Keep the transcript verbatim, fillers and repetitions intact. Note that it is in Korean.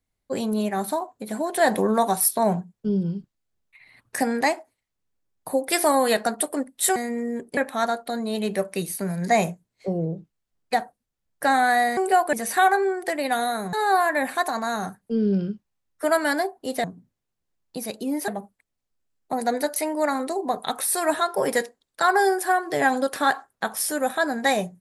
인이라서 이제 호주에 놀러 갔어. 음, 근데 거기서 약간 조금 충격을 받았던 일이 몇 개 있었는데, 어, 약간 충격을 이제 사람들이랑 대화를 하잖아. 음, 그러면은 이제 이제 인사 막 어, 남자친구랑도 막 악수를 하고 이제 다른 사람들이랑도 다 악수를 하는데